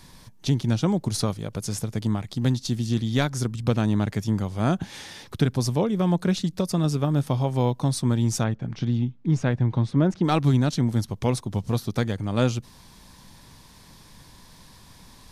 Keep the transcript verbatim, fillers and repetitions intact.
Dzięki naszemu kursowi A B C Strategii Marki będziecie wiedzieli, jak zrobić badanie marketingowe, które pozwoli wam określić to, co nazywamy fachowo consumer insightem, czyli insightem konsumenckim, albo inaczej mówiąc po polsku, po prostu tak jak należy.